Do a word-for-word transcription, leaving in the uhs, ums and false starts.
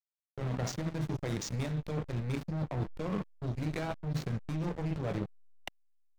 Con ocasión de su fallecimiento, el mismo autor publica un sentido obituario.